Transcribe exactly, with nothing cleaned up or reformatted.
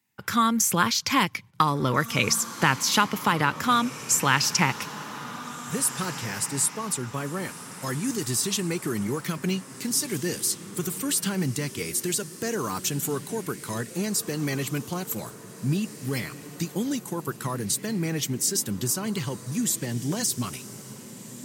com slash tech, all lowercase. That's shopify.com slash tech. This podcast is sponsored by Ramp. Are you the decision maker in your company? Consider this. For the first time in decades, there's a better option for a corporate card and spend management platform. Meet Ramp, the only corporate card and spend management system designed to help you spend less money.